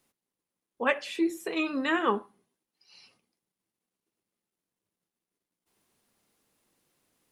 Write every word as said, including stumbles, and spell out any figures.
What's she saying now?